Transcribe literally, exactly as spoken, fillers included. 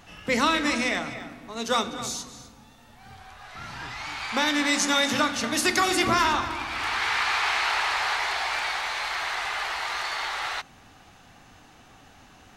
Behind me here, on the drums, man who needs no introduction, Mister Cozy Powell.